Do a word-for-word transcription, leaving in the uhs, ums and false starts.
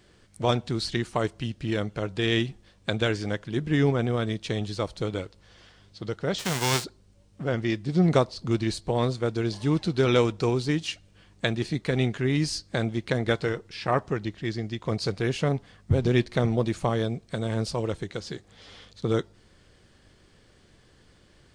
one, two, three, five ppm per day, and there is an equilibrium, and no any changes after that. So the question was, when we didn't get good response, whether it's due to the low dosage, and if we can increase and we can get a sharper decrease in the concentration, whether it can modify and, and enhance our efficacy. So the